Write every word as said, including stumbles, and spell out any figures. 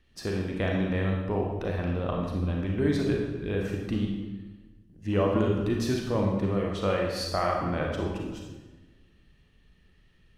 til, at vi gerne ville lave en bog, der handlede om, ligesom, hvordan vi løser det, øh, fordi vi oplevede på det tidspunkt, det var jo så i starten af to tusind